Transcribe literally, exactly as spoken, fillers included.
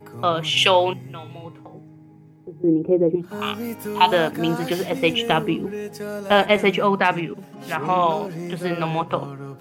呃 show no moto， 就是你可以再去查，它的名字就是 S H W， 呃 S H O W， 然后就是 no moto。